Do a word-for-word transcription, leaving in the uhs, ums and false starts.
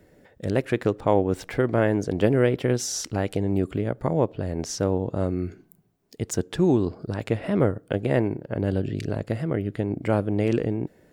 electrical power with turbines and generators like in a nuclear power plant. So um, it's a tool, like a hammer, again, analogy, like a hammer. You can drive a nail in